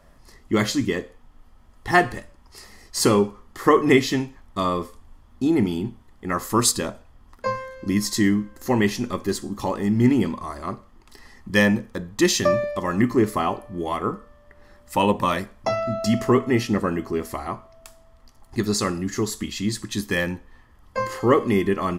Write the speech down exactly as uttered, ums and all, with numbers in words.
you actually get PADPET. So protonation of enamine in our first step leads to formation of this, what we call an iminium ion. Then addition of our nucleophile, water, followed by deprotonation of our nucleophile, gives us our neutral species, which is then protonated on